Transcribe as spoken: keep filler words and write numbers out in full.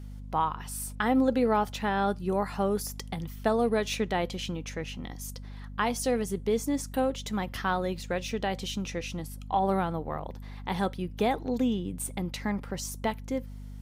boss. I'm Libby Rothschild, your host and fellow registered dietitian nutritionist. I serve as a business coach to my colleagues, registered dietitian nutritionists all around the world. I help you get leads and turn prospective